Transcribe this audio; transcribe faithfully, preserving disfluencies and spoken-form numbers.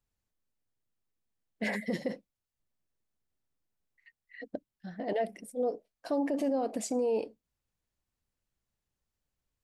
あなんかその感覚が私に